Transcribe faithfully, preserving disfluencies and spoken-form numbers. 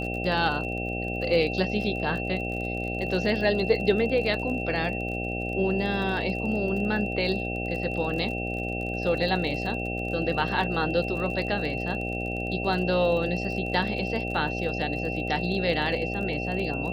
ya eh, clasificaste. Entonces realmente yo me llegué a comprar una, es como un mantel que se pone sobre la mesa donde vas armando tu rompecabezas, y cuando necesitas ese espacio, o sea, necesitas liberar esa mesa, digamos,